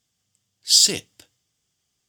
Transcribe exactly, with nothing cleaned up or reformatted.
Sip.